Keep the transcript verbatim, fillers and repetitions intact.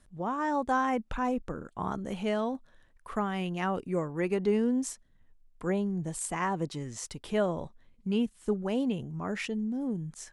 wild-eyed piper on the hill, crying out your rigadoons, bring the savages to kill 'neath the waning Martian moons.